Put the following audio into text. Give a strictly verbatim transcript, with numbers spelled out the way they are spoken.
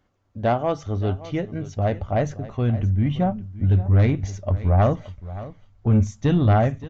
Daraus resultierten zwei preisgekrönte Bücher, The Grapes of Ralph und Still Life